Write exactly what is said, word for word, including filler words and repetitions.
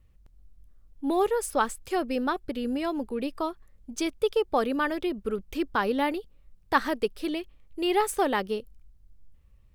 ମୋର ସ୍ୱାସ୍ଥ୍ୟ ବୀମା ପ୍ରିମିୟମ୍‌ଗୁଡ଼ିକ ଯେତିକି ପରିମାଣରେ ବୃଦ୍ଧି ପାଇଲାଣି, ତାହା ଦେଖିଲେ ନିରାଶ ଲାଗେ।